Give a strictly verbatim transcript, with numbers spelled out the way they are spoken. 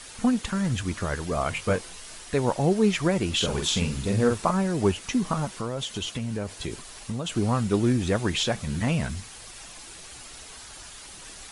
Twenty times we tried to rush, but they were always ready, so, so it seemed, and their fire was too hot for us to stand up to, unless we wanted to lose every second man.